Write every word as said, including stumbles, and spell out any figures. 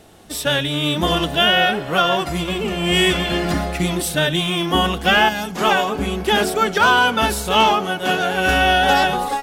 سلیم القلب را بین کین سلیم القلب را بین که از کجا مست آمده است